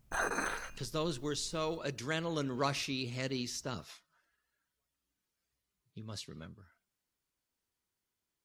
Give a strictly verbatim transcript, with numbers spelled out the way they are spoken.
because those were so adrenaline rushy, heady stuff. You must remember.